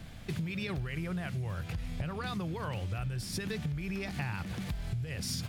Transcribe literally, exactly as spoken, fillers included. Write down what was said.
Civic Media Radio Network and around the world on the Civic Media app. This